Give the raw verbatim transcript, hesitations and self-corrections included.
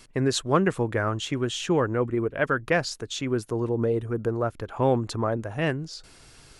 In this wonderful gown she was sure nobody would ever guess that she was the little maid who had been left at home to mind the hens.